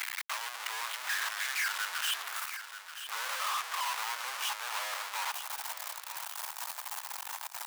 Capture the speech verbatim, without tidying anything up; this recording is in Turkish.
Adamın da içinde bayağı bir balık.